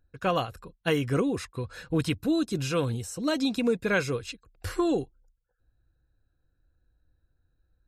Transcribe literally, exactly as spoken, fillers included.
шоколадку, а игрушку. Ути-пути, Джонни, сладенький мой пирожочек. Фу!